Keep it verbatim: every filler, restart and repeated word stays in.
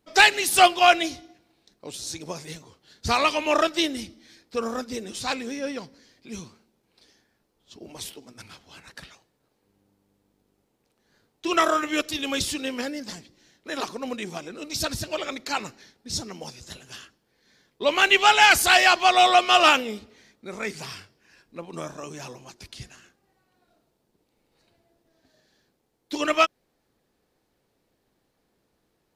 Tani songoni. O sige ba dengo. Sala ko mo rantini. Turo rantini usali yo yo. Liu. Sumas tu mandanga buana kalau. Tu na ron bioti ni mai suni mani dai. Le la kono mo di vale. No di sana sengola kan kana. Di sana mo de talaga. Lo mani vale saya palo lo malangi. Ni reita. Na puno rau ya lo matekina. Tu na ba